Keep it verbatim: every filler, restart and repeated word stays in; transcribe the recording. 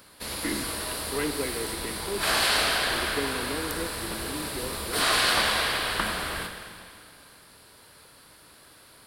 Frank later became coach and the general manager of the New York Rangers.